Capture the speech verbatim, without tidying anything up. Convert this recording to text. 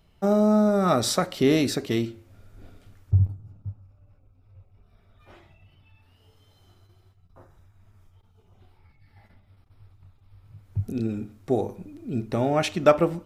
Ah, saquei, saquei. Hum, Pô, então acho que dá pra.